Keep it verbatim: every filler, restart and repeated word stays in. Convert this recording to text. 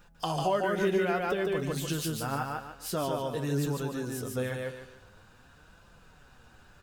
a harder hitter out there, but he's just not. So it is what it is there.